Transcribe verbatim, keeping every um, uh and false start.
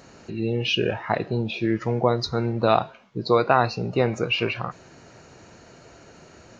已经是海淀区中关村的一座大型电子市场。